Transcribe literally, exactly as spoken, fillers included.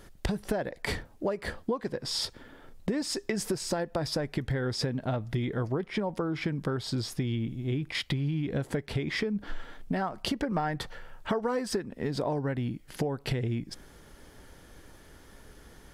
pathetic. Like, look at this. This is the side-by-side comparison of the original version versus the H D-ification. Now, keep in mind, Horizon is already four K